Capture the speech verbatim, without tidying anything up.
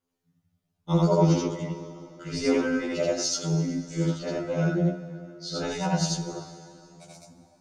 Encore aujourd'hui, plusieurs publications du Pur Canal se réfèrent à ce point.